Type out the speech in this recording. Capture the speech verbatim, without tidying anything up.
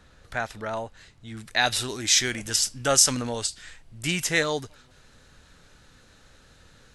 Path Rel. You absolutely should. He just does some of the most detailed